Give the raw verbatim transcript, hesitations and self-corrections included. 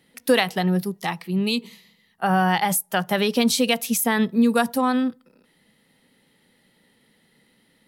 töretlenül tudták vinni ezt a tevékenységet, hiszen nyugaton